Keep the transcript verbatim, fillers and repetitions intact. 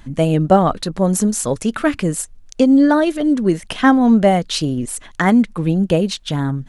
they embarked upon some salty crackers, enlivened with camembert cheese and green-gage jam,